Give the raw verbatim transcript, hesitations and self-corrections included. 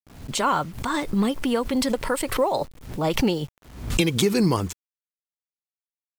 job, but might be open to the perfect role, like me. In a given month,